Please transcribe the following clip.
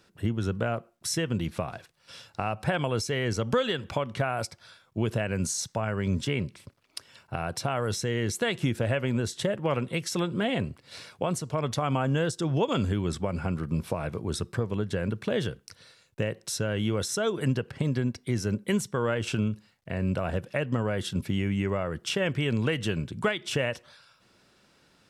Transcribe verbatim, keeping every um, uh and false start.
He was about seventy-five. Uh, Pamela says, a brilliant podcast with an inspiring gent. Uh, Tara says, thank you for having this chat. What an excellent man. Once upon a time, I nursed a woman who was one hundred and five. It was a privilege and a pleasure. That uh, you are so independent is an inspiration, and I have admiration for you. You are a champion legend. Great chat.